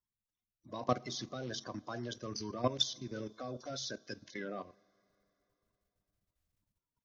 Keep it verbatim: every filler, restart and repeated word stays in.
Va participar en les campanyes dels Urals i del Caucas septentrional.